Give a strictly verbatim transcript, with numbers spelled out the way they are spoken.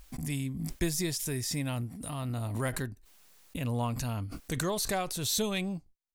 the busiest they've seen on, on uh, record in a long time. The Girl Scouts are suing